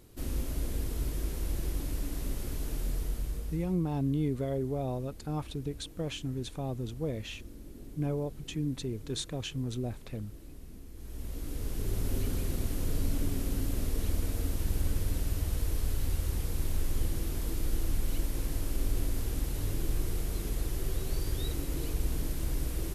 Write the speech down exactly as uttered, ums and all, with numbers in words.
The young man knew very well that after the expression of his father's wish, no opportunity of discussion was left him.